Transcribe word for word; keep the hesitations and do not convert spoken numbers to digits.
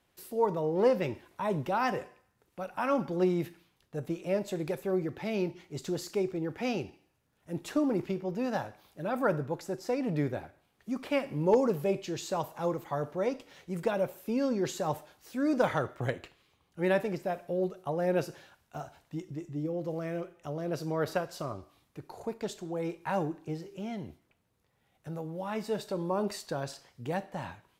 for the living. I got it. But I don't believe that the answer to get through your pain is to escape in your pain. And too many people do that. And I've read the books that say to do that. You can't motivate yourself out of heartbreak. You've got to feel yourself through the heartbreak. I mean, I think it's that old Alanis, uh, the, the, the old Alanis, Alanis Morissette song. The quickest way out is in. And the wisest amongst us get that.